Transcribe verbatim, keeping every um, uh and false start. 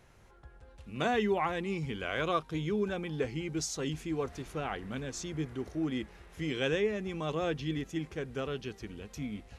ما يعانيه العراقيون من لهيب الصيف وارتفاع مناسيب الدخول في غليان مراجل تلك الدرجة التي